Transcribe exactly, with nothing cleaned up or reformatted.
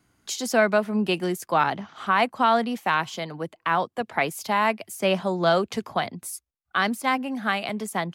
DeSorbo from Giggly Squad. High quality fashion without the price tag. Say hello to Quince. I'm snagging high-end essentials